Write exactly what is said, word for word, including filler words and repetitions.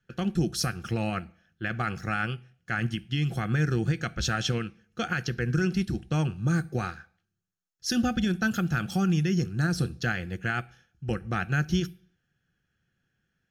จะต้องถูกสั่นคลอนและบางครั้งการหยิบยื่นความไม่รู้ให้กับประชาชนก็อาจจะเป็นเรื่องที่ถูกต้องมากกว่าซึ่งภาพยนตร์ตั้งคำถามข้อนี้ได้อย่างน่าสนใจนะครับบทบาทหน้าที่